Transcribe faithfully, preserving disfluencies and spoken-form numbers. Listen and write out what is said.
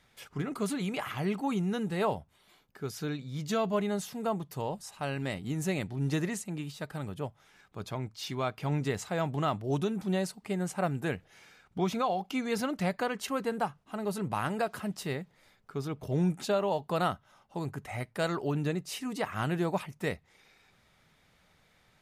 우리는 그것을 이미 알고 있는데요. 그것을 잊어버리는 순간부터 삶에, 인생에 문제들이 생기기 시작하는 거죠. 뭐 정치와 경제, 사회, 문화 모든 분야에 속해 있는 사람들, 무엇인가 얻기 위해서는 대가를 치러야 된다 하는 것을 망각한 채 그것을 공짜로 얻거나 혹은 그 대가를 온전히 치르지 않으려고 할 때